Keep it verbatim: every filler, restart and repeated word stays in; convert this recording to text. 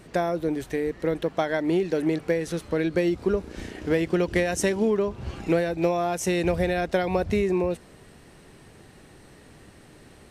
donde usted pronto paga mil, dos mil pesos por el vehículo, el vehículo queda seguro, no, no, hace, no genera traumatismos.